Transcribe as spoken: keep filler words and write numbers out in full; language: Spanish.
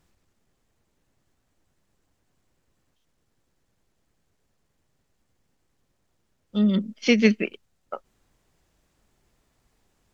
Mm, sí, sí, sí.